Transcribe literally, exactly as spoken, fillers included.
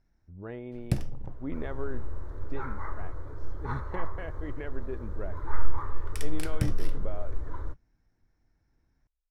rainy. We never didn't practice. We never didn't practice. And you know, you think about it.